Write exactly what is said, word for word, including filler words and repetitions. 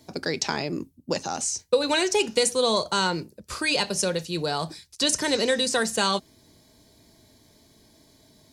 have a great time with us. But we wanted to take this little um, pre-episode, if you will, to just kind of introduce ourselves.